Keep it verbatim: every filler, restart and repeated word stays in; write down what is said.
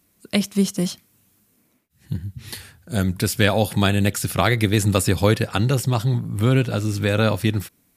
echt wichtig. Das wäre auch meine nächste Frage gewesen, was ihr heute anders machen würdet. Also es wäre auf jeden Fall